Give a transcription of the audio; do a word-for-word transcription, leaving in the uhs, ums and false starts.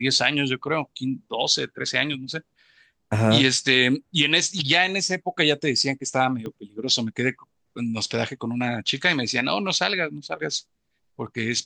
diez años, yo creo, doce, trece años, no sé. Y, Ajá. este, y, en es, y ya en esa época ya te decían que estaba medio peligroso. Me quedé co- en hospedaje con una chica y me decía, no, no salgas, no salgas, porque es